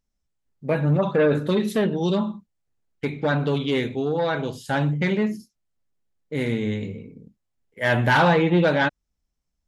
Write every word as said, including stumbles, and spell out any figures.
Bueno, no creo, estoy seguro que cuando llegó a Los Ángeles, eh, andaba ahí divagando